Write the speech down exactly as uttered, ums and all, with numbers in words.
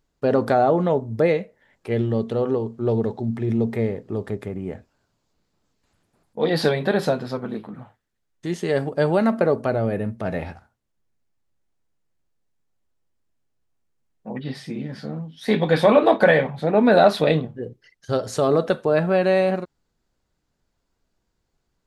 pero cada uno ve que el otro lo- logró cumplir lo que, lo que quería. Oye, se ve interesante esa película. Sí, sí, es, es buena, pero para ver en pareja. Oye, sí, eso. Sí, porque solo no creo, solo me da sueño. Sí. So- solo te puedes ver